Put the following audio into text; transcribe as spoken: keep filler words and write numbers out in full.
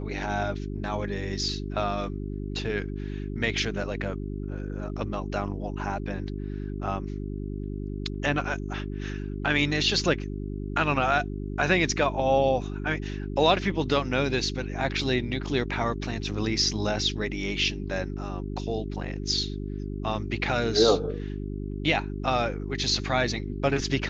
we have nowadays um, to make sure that like a a meltdown won't happen. Um, and I, I mean, it's just like, I don't know. I, I think it's got all, I mean, a lot of people don't know this, but actually nuclear power plants release less radiation than um, coal plants um, because, really? yeah, uh, which is surprising, but it's because